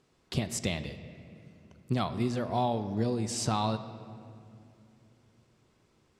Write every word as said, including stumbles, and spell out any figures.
Can't stand it. No, these are all really solid